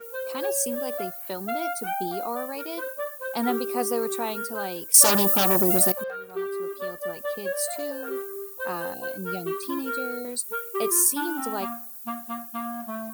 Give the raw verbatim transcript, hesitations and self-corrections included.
kind of seemed like they filmed it to be R-rated, and then because they were trying to, like, Sony probably was like, we want it to appeal to, like, kids too, uh, and young teenagers, it seemed like